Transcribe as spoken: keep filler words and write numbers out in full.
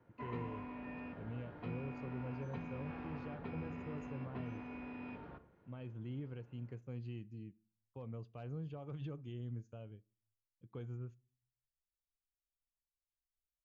Porque a minha, eu sou de uma geração que já começou a ser mais, mais livre, assim, em questões de, de, pô, meus pais não jogam videogame, sabe? Coisas assim.